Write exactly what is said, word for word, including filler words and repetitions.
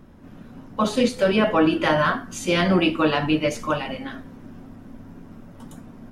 Oso historia polita da Zeanuriko lanbide eskolarena.